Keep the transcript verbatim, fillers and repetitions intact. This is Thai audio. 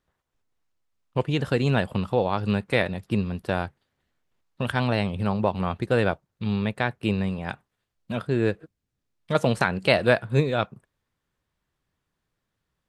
เพราะพี่เคยได้ยินหลายคนเขาบอกว่าเนื้อแกะเนี่ยกลิ่นมันจะค่อนข้างแรงอย่างที่น้องบอกเนาะพี่ก็เลยแบบอืมไม่กล้ากินอะไรอย่างเงี้ยก็คือก็สงสารแกะด้วยคือแบบ